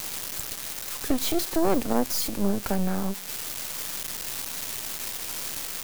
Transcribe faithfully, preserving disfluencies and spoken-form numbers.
включи сто двадцать седьмой канал.